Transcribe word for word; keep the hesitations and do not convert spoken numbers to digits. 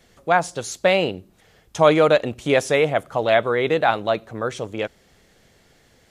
West of Spain, Toyota and P S A have collaborated on light commercial vehicles.